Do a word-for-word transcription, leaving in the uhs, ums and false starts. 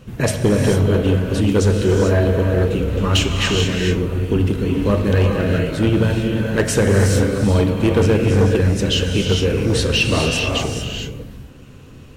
Ezt követően az ügyvezető alelnökön, aki második sorban lévő politikai partnereink ebben az ügyben megszervezzük majd a kétezer-tizenkilences kétezer-húszas választások.